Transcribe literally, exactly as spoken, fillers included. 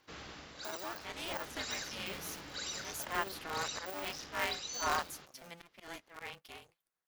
Many of the reviews for this app store are fake by bots to manipulate the ranking.